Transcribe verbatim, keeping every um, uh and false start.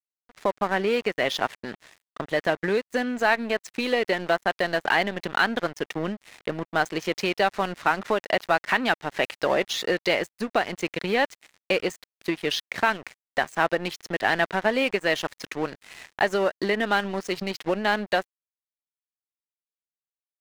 vor Parallelgesellschaften. Kompletter Blödsinn, sagen jetzt viele, denn was hat denn das eine mit dem anderen zu tun? Der mutmaßliche Täter von Frankfurt etwa kann ja perfekt Deutsch, der ist super integriert, er ist psychisch krank. Das habe nichts mit einer Parallelgesellschaft zu tun. Also Linnemann muss sich nicht wundern, dass